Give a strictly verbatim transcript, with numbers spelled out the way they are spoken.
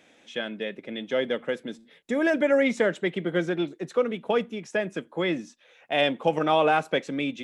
and uh, they can enjoy their Christmas. Do a little bit of research, Mickey, because it'll it's going to be quite the extensive quiz, um, covering all aspects of media,